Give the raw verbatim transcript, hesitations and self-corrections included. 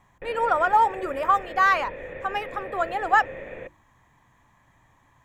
ไม่รู้เหรอว่าโลกมันอยู่ในห้องนี้ได้อะทำไมทำตัวอย่างนี้หรือว่า